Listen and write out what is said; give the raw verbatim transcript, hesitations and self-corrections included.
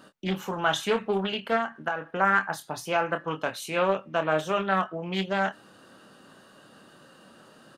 Informació pública del Pla Especial de Protecció de la Zona Humida